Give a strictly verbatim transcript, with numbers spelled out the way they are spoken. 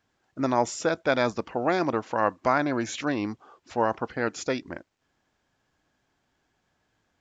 and then I'll set that as the parameter for our binary stream for our prepared statement.